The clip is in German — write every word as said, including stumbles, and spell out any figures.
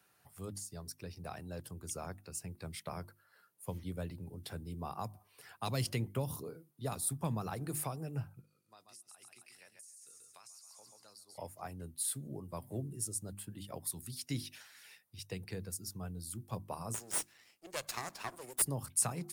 wird. Sie haben es gleich in der Einleitung gesagt, das hängt dann stark vom jeweiligen Unternehmer ab. Aber ich denke doch, ja, super mal eingefangen, mal ein bisschen eingegrenzt, was kommt da so auf einen zu und warum ist es natürlich auch so wichtig. Ich denke, das ist mal eine super Basis. In der Tat haben wir jetzt noch Zeit